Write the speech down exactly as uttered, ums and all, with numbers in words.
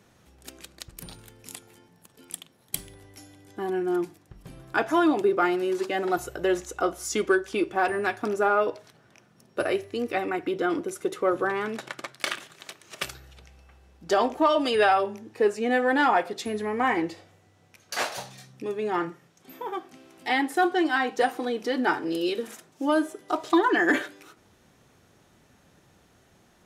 I don't know. I probably won't be buying these again unless there's a super cute pattern that comes out. But I think I might be done with this Couture brand. Don't quote me though, because you never know. I could change my mind. Moving on. And something I definitely did not need was a planner.